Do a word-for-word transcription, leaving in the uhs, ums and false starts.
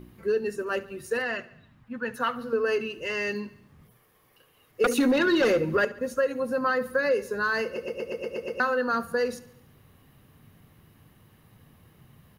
goodness, and like you said, you've been talking to the lady, and it's humiliating. Like, this lady was in my face, and I, out in my face.